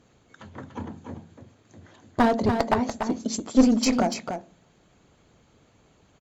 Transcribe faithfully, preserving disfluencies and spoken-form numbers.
Патрик, Асти, истеричка.